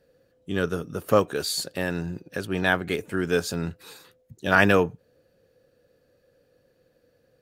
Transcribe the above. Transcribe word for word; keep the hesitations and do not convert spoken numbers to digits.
you know, the, the focus. And as we navigate through this, and, and I know